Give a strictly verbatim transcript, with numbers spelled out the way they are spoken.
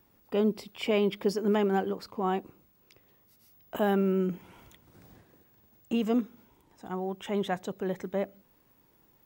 going to change, because at the moment that looks quite um, even, so I will change that up a little bit.